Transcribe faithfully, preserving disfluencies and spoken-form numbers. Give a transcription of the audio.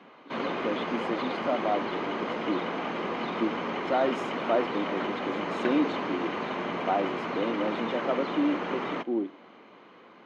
Eu acho que se a gente trabalha de coisas que, que traz, faz bem pra gente, que a gente sente que faz esse bem, né, a gente acaba que retribui.